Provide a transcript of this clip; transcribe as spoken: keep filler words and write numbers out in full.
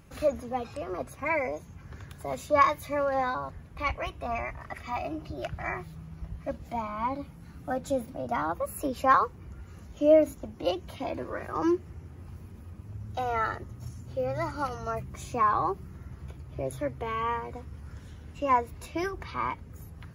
Kid's bedroom, it's hers. So she has her little pet right there, a pet in here. Her bed, which is made out of a seashell. Here's the big kid room. And here's a homework shell. Here's her bed. She has two pets.